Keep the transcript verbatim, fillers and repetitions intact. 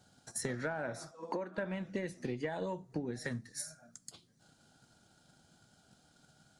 Cerradas, cortamente estrellado-pubescentes.